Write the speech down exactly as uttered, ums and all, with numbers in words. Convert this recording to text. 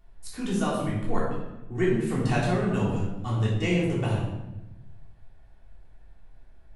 Kutuzov's report, written from Tatarinova on the day of the battle.